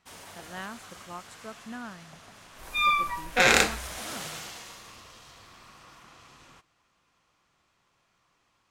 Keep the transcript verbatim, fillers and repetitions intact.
At last the clock struck nine, but the thief did not come.